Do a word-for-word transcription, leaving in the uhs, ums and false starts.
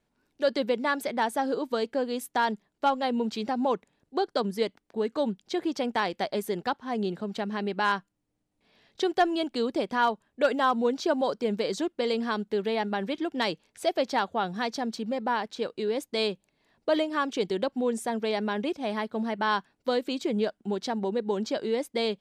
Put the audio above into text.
Đội tuyển Việt Nam sẽ đá giao hữu với Kyrgyzstan vào ngày chín tháng một, bước tổng duyệt cuối cùng trước khi tranh tài tại Asian Cup hai không hai ba. Trung tâm nghiên cứu thể thao, đội nào muốn chiêu mộ tiền vệ Jude Bellingham từ Real Madrid lúc này sẽ phải trả khoảng hai trăm chín mươi ba triệu đô la. Bellingham chuyển từ Dortmund sang Real Madrid hè hai không hai ba với phí chuyển nhượng một trăm bốn mươi bốn triệu đô la